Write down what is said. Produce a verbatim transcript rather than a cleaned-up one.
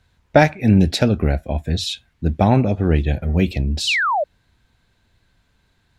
Back in the telegraph office, the bound operator awakens.